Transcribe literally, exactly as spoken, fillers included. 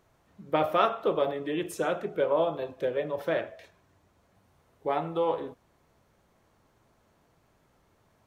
Va fatto, vanno indirizzati però nel terreno fertile. Quando il